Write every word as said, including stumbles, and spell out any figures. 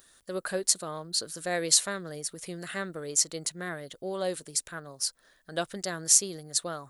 There were coats of arms of the various families with whom the Hanburys had intermarried all over these panels, and up and down the ceiling as well.